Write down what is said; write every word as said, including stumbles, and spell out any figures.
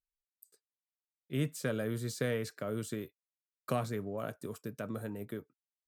itselle yhdeksänkymmentäseitsemän yhdeksänkymmentäkahdeksan vuodet justi tämmöisen niin